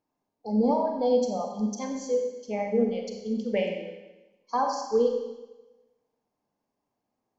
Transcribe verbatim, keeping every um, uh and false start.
A neonatal intensive care unit incubator. How sweet!